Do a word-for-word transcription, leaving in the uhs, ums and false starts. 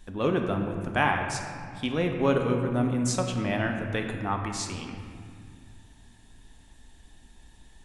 and loaded them with the bags, he laid wood over them in such a manner that they could not be seen.